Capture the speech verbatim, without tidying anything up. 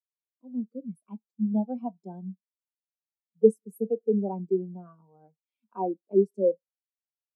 oh my goodness, I can never have done this specific thing that I'm doing now. Or I, I used to